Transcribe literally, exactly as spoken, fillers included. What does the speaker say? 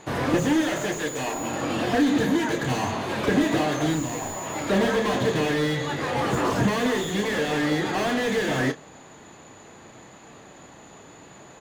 မစိုးရဆက်ဆက်ကအဲ့ဒီတစ်နှစ်တစ်ခါတစ်နှစ်တာကြီးမှာတမန်တော်ဖြစ်တာတွေမှားရည်ရင်းနေတာတွေအားနည်းခဲ့တာတွေ